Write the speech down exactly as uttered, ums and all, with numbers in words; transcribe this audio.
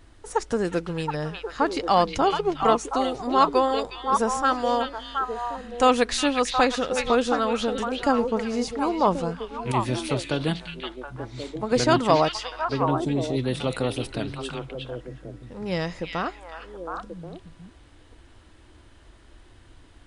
Co wtedy do gminy? Chodzi o to, że po prostu mogą za samo to, że krzywo spojrzą, spojrzą na urzędnika, wypowiedzieć mi umowę. I wiesz co wtedy? Mogę się odwołać. Będą ci musieli dać lokal zastępczy. Nie, chyba.